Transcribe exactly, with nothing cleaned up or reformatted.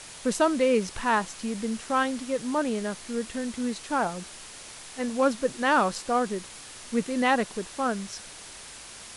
For some days past he had been trying to get money enough to return to his child, and was but now started, with inadequate funds.